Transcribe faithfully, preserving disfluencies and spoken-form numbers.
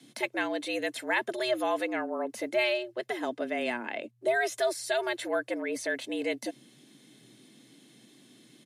technology that's rapidly evolving our world today with the help of A I. There is still so much work and research needed to